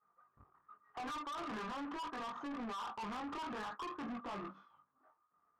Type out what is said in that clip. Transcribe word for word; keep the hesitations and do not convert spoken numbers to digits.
Elle oppose le vainqueur de la Serie A au vainqueur de la Coupe d'Italie.